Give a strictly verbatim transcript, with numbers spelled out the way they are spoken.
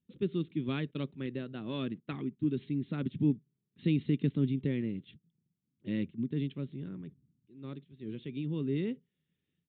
As pessoas que vai, trocam uma ideia da hora e tal, e tudo assim, sabe? Tipo, sem ser questão de internet. É, que muita gente fala assim, ah, mas na hora que, tipo assim, eu já cheguei em rolê,